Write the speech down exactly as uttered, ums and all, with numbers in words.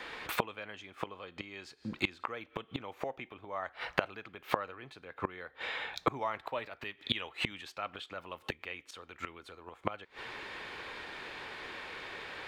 full of energy and full of ideas is great. But, you know, for people who are that a little bit further into their career, who aren't quite at the, you know, huge established level of the Gates or the Druids or the Rough Magic,